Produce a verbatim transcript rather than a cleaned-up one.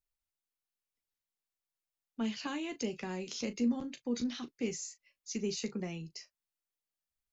Mae rhai adegau lle dim ond bod yn hapus sydd eisiau gwneud.